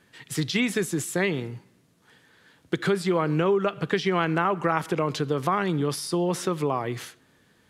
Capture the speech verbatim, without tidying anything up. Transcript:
See, Jesus is saying, because you are no, because you are now grafted onto the vine, your source of life